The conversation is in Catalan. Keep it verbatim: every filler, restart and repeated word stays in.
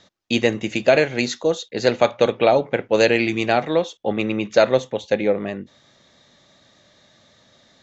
Identificar els riscos és el factor clau per poder eliminar-los o minimitzar-los posteriorment.